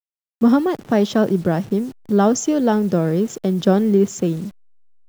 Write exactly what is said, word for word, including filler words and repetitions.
Muhammad Faishal Ibrahim Lau Siew Lang Doris and John Le Cain